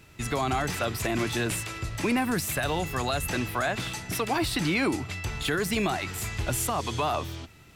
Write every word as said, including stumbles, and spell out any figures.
These go on our sub sandwiches. We never settle for less than fresh, so why should you? Jersey Mike's, a sub above.